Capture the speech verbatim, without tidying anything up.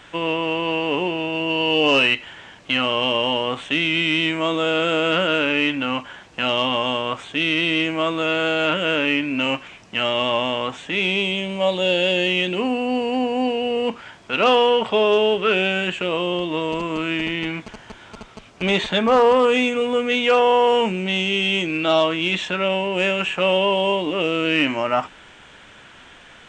Yasim aleinu, Yasim aleinu, Yasim aleinu, Rocho v'sholom. Mishemoil miyomin al Yisroel sholom.